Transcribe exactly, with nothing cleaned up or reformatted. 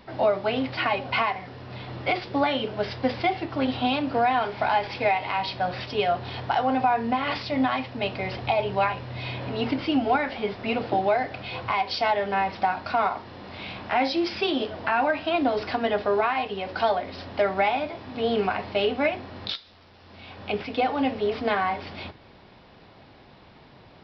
or wave-type pattern. This blade was specifically hand-ground for us here at Asheville Steel by one of our master knife makers, Eddie White. And you can see more of his beautiful work at shadow knives dot com. As you see, our handles come in a variety of colors, the red being my favorite. And to get one of these knives,